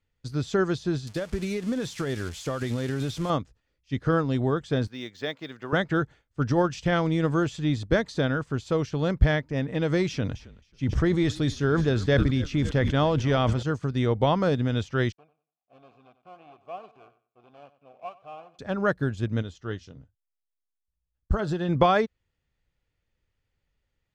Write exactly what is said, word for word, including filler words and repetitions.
is the service's deputy administrator starting later this month. She currently works as the executive director for Georgetown University's Beck Center for Social Impact and Innovation. She previously served as deputy chief technology officer for the Obama administration and as an attorney advisor for the National Archives and Records Administration. President Biden